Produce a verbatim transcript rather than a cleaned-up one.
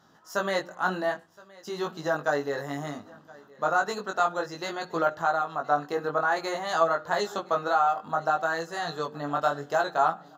समेत अन्य चीज़ों की जानकारी ले रहे हैं। बता दें कि प्रतापगढ़ जिले में कुल अठारह मतदान केंद्र बनाए गए हैं और अट्ठाईस सौ पंद्रह मतदाता ऐसे हैं जो अपने मताधिकार का